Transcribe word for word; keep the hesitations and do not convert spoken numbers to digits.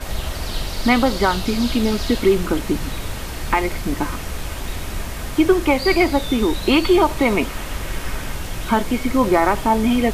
मैं बस जानती हूँ कि मैं उससे प्रेम करती हूँ, एलेक्स ने कहा। कि तुम कैसे कह सकती हो, एक ही हफ्ते में? हर किसी को ग्यारह साल नहीं लगते।